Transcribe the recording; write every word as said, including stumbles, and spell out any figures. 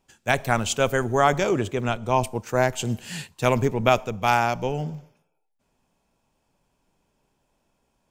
that kind of stuff everywhere I go, just giving out gospel tracts and telling people about the Bible.